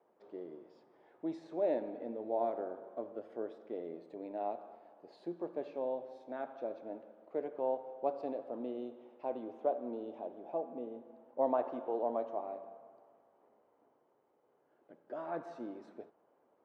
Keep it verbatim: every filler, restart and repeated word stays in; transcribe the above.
gaze. We swim in the water of the first gaze, do we not? The superficial, snap judgment, critical, what's in it for me? How do you threaten me? How do you help me? Or my people, or my tribe? But God sees with